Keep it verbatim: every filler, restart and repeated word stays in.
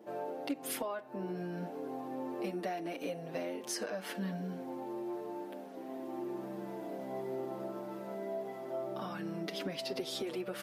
die Pforten in deine Innenwelt zu öffnen. Und ich möchte dich hier liebevoll